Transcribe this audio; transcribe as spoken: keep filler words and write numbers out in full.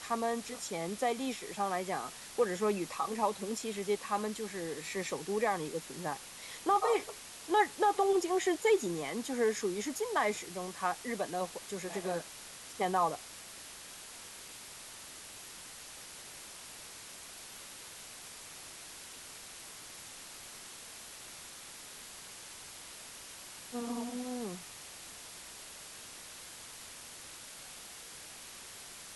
他们之前在历史上来讲，或者说与唐朝同期时期，他们就是是首都这样的一个存在。那为那那东京是这几年就是属于是近代史中它日本的就是这个迁到的。嗯。